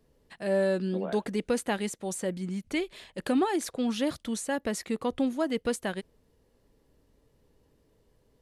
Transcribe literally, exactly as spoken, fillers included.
Euh, Ouais. Donc des postes à responsabilité. Comment est-ce qu'on gère tout ça? Parce que quand on voit des postes à